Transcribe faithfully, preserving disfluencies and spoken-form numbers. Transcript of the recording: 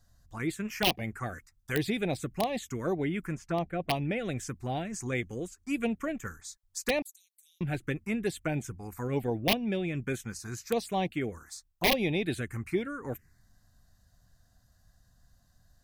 Place and shopping cart. There's even a supply store where you can stock up on mailing supplies, labels, even printers. Stamps dot com has been indispensable for over one million businesses just like yours. All you need is a computer or